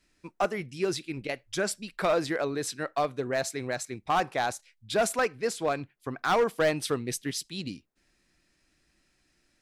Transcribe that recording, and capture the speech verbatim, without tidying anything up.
other deals you can get just because you're a listener of the Wrestling Wrestling Podcast, just like this one from our friends from Mister Speedy.